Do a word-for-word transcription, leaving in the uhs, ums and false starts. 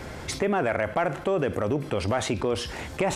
Sistema de reparto de productos básicos que ha